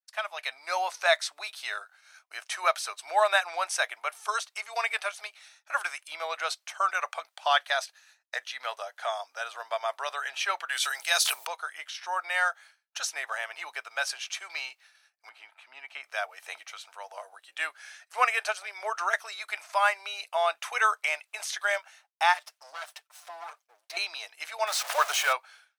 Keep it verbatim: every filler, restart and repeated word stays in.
It's kind of like a no-effects week here. We have two episodes. More on that in one second. But first, if you want to get in touch with me, head over to the email address turnedoutapunkpodcast at gmail dot com. That is run by my brother and show producer and guest booker extraordinaire, Tristan Abraham, and he will get the message to me, and we can communicate that way. Thank you, Tristan, for all the hard work you do. If you want to get in touch with me more directly, you can find me on Twitter and Instagram at left four Damien. If you want to support the show,